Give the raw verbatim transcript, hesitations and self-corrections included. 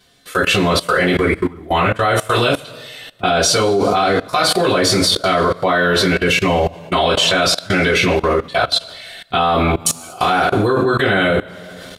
frictionless for anybody who would want to drive for Lyft. Uh, so uh, class four license uh, requires an additional knowledge test, an additional road test. Um, uh, we're we're going to